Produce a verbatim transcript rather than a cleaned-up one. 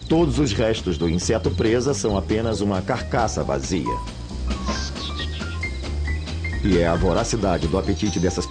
Todos os restos do inseto presa são apenas uma carcaça vazia. E é a voracidade do apetite dessas